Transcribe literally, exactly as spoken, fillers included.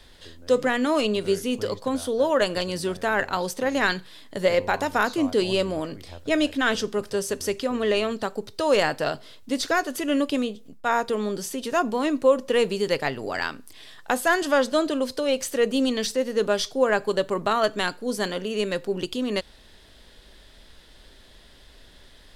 të pranoj një vizitë konsullore nga një zyrtar australian dhe e pata fatin të jem unë. Jam i kënaqur për këtë sepse kjo më lejon ta kuptoj atë, diçka të cilën nuk kemi patur mundësi që ta bëjmë por tre vitet e kaluara. Assange vazhdon të luftojë ekstradimin në Shtetet e Bashkuara ku dhe përballet me akuza në lidhje me publikimin e